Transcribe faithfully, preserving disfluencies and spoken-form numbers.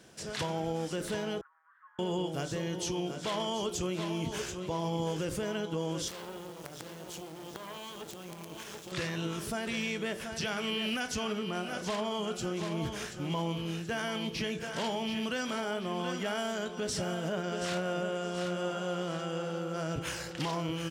باغ فردوس قد چون با تویی، باغ فردوس دل فریب جنت المأوا تویی. ماندم که عمر من آید به سر، ماندم